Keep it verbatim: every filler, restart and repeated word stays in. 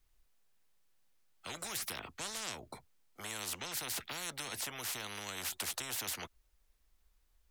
Auguste, palauk! Mijos balsas aidu atsimušė nuo ištuštėjusios mokyklos.